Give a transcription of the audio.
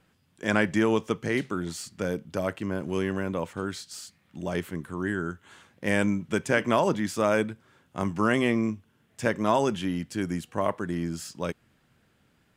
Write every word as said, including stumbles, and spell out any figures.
and I deal with the papers that document William Randolph Hearst's life and career. And the technology side, I'm bringing technology to these properties, like